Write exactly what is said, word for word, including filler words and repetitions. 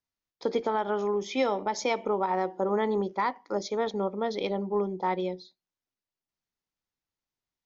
Tot i que la resolució va ser aprovada per unanimitat, les seves normes eren voluntàries.